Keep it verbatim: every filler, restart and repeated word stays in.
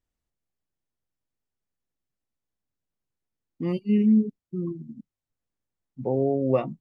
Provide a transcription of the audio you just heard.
Hum, boa.